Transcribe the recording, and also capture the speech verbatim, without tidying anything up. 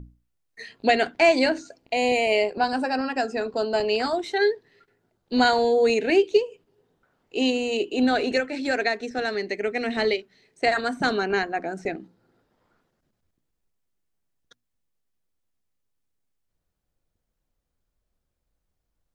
Bueno, ellos eh, van a sacar una canción con Danny Ocean, Mau y Ricky, y, y no, y creo que es Yorga aquí solamente, creo que no es Ale. Se llama Samaná la canción.